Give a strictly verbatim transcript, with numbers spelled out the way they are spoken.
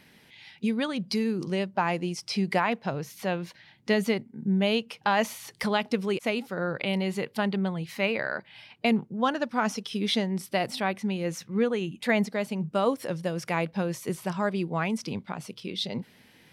You really do live by these two guideposts of, does it make us collectively safer, and is it fundamentally fair? And one of the prosecutions that strikes me as really transgressing both of those guideposts is the Harvey Weinstein prosecution.